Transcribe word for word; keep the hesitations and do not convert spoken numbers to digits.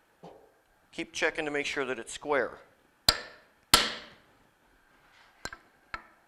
Keep checking to make sure that it's square.